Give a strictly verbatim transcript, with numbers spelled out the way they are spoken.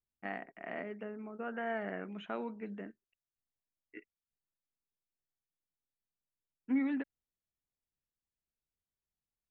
آه، آه، ده الموضوع ده مشوق جدا.